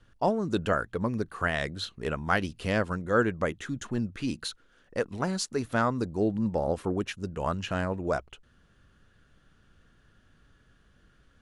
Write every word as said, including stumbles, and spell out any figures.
All in the dark among the crags, in a mighty cavern guarded by two twin peaks, at last they found the golden ball for which the Dawn Child wept.